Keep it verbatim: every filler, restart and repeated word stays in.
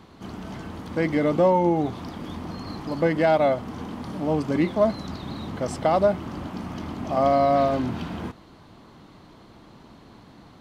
Taigi radau labai gerą alaus daryklą, kaskadą.